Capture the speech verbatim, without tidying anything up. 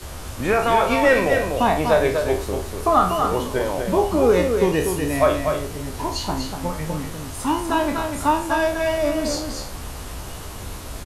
石田さんは以前もインサイド Xbox そうなんですよ。僕えっとですね、確かにさんだいめかさんだいめ エムシー